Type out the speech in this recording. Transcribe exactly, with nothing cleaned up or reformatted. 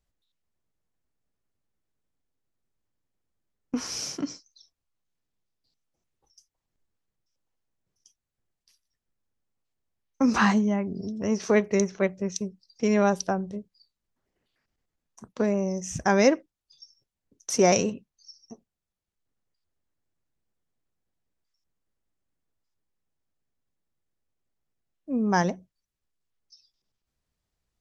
Vaya, es fuerte, es fuerte, sí. Tiene bastante. Pues, a ver si hay. Vale.